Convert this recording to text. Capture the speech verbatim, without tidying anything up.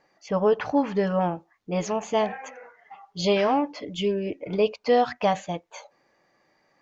se retrouve devant les enceintes géantes du lecteur cassette.